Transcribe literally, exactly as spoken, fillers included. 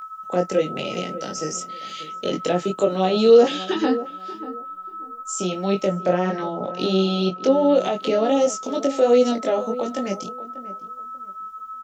cuatro y media, entonces el tráfico no ayuda. Sí, muy temprano. ¿Y tú a qué horas? ¿Cómo te fue hoy en el trabajo? Cuéntame a ti.